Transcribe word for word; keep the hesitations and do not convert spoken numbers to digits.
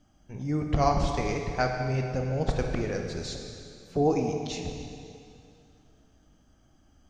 Utah State have made the most appearances, four each.